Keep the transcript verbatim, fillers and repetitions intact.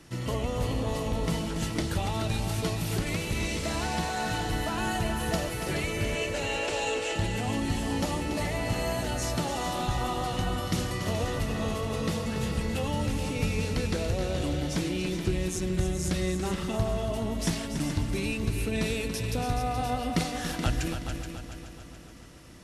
In our hopes, no more being afraid to talk.